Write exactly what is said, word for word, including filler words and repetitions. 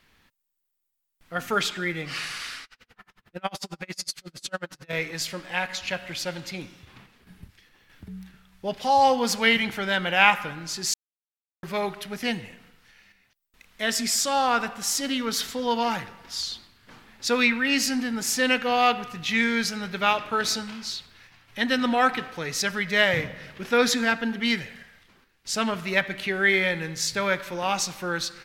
Our first reading, and also the basis for the sermon today, is from Acts chapter seventeen. While Paul was waiting for them at Athens, his spirit provoked within him, as he saw that the city was full of idols. So he reasoned in the synagogue with the Jews and the devout persons, and in the marketplace every day with those who happened to be there. Some of the Epicurean and Stoic philosophers